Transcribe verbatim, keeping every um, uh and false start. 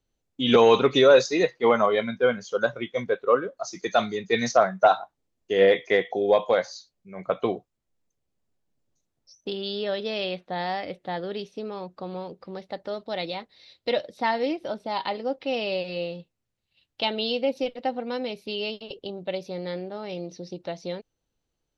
Y lo otro que iba a decir es que, bueno, obviamente Venezuela es rica en petróleo, así que también tiene esa ventaja que, que Cuba pues nunca tuvo. Sí, oye, está, está durísimo cómo, cómo está todo por allá. Pero, ¿sabes? O sea, algo que, que a mí de cierta forma me sigue impresionando en su situación